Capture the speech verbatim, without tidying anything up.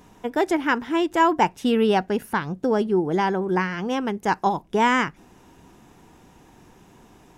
ก็จะทำให้เจ้าแบคทีเรียไปฝังตัวอยู่เวลาเราล้างเนี่ยมันจะออกยาก